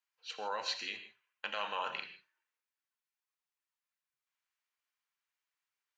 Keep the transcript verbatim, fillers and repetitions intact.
Swarovski, and Armani.